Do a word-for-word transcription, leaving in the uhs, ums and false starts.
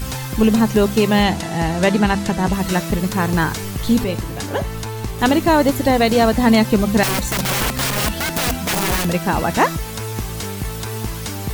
මුළු මහත් ලෝකයේම වැඩි මනක් කතා බහට ලක් කරන කාරණා කිහිපයකට පිළිබඳව ඇමරිකාව දෙසට වැඩි අවධානයක් යොමු කරලා ඇමරිකාවට